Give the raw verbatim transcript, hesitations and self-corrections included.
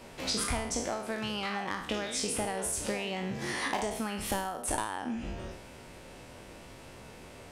just kind of took over me, and then afterwards she said I was free, and I definitely felt um,